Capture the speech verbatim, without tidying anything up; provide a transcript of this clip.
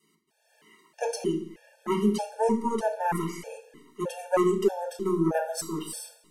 Ydy, mae hi'n digwydd bod yma felly, rydw i wedi dod nôl am y sgwrs.